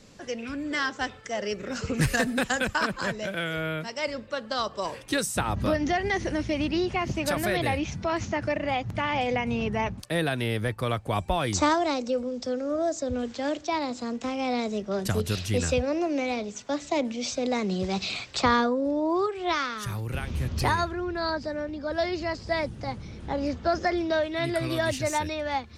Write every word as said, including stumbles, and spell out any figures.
Che non fa carri proprio a Natale, magari un po' dopo. Chi sa? Buongiorno, sono Federica. Secondo Ciao, me la risposta corretta è la neve. È la neve, eccola qua. Poi ciao Radio Punto Nuovo, sono Giorgia da Santa Cara dei Conti. Ciao Giorgina. E secondo me la risposta giusta è la neve. Ciao urra. Ciao urra anche a te. Ciao Bruno, sono Nicolò diciassette. La risposta all'indovinello Nicolò di oggi diciassette. È la neve.